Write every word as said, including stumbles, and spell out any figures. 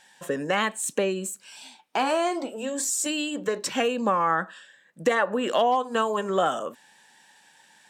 in that space. And you see the Tamar that we all know and love.